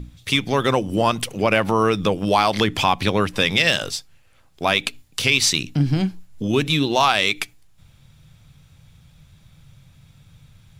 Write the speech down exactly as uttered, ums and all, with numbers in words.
people are going to want whatever the wildly popular thing is. Like, Casey, mm-hmm. would you like